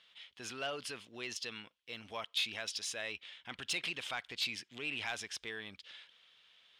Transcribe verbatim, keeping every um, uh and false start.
There's loads of wisdom in what she has to say, and particularly the fact that she's really has experienced